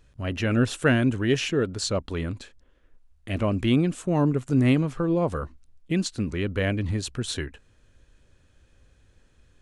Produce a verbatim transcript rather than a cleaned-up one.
My generous friend reassured the suppliant, and on being informed of the name of her lover, instantly abandoned his pursuit.